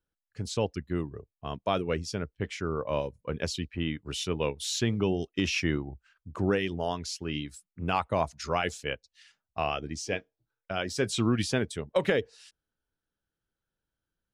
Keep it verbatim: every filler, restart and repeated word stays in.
consult the guru. Um, by the way, he sent a picture of an S V P Russillo single issue gray long sleeve knockoff dry fit uh, that he sent. Uh, he said Cerruti sent it to him. Okay.